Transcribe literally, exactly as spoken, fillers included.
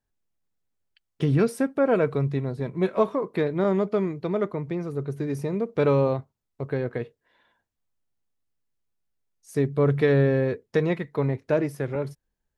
Que yo sepa era la continuación. Mira, ojo, que no, no tom- tómalo con pinzas lo que estoy diciendo, pero... Ok, ok. Sí, porque tenía que conectar y cerrar.